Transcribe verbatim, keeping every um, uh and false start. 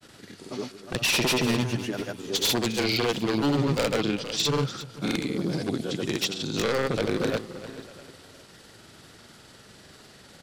Поддержать друг друга, радовать всех и будет лечиться за